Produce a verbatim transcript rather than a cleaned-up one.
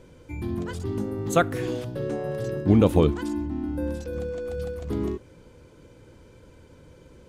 Zack. Wundervoll.